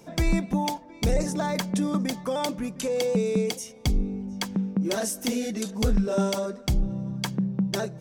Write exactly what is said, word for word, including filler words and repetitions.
People makes life to be complicated. You are still the good Lord.